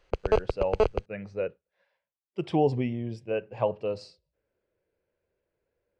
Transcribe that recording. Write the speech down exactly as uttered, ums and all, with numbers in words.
for yourself, the things that, the tools we use that helped us